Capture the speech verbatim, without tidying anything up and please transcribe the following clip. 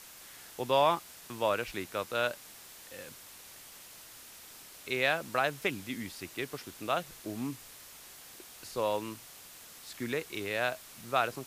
Og da var det slik at eh, jeg ble veldig usikker på slutten der om sånn, skulle jeg være sånn